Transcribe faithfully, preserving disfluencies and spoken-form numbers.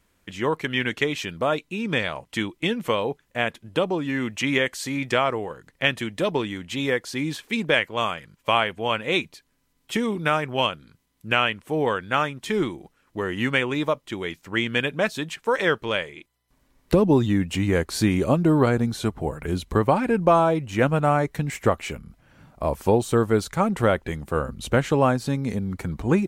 Your communication by email to info at w g x c dot org and to W G X C's feedback line five one eight, two nine one, nine four nine two, where you may leave up to a three-minute message for airplay. W G X C underwriting support is provided by Gemini Construction, a full-service contracting firm specializing in complete